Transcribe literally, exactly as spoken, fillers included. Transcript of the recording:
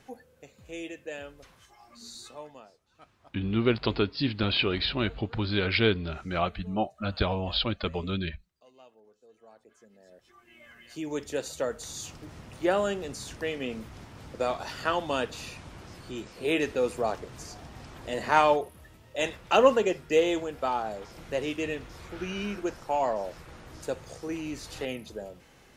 Une nouvelle tentative d'insurrection est proposée à Gênes, mais rapidement, l'intervention est abandonnée. He would just start yelling and screaming about how much he hated those rockets and how and I don't think a day went by that he didn't plead with Karl to please change them.